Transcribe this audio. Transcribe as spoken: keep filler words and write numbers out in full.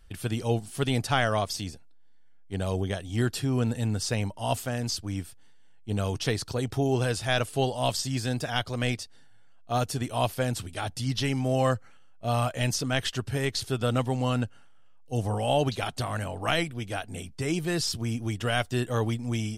for the for the entire offseason. You know, we got year two in, in the same offense. We've, you know, Chase Claypool has had a full offseason to acclimate uh, to the offense. We got D J Moore uh, and some extra picks for the number one overall. We got Darnell Wright. We got Nate Davis. We we drafted or we we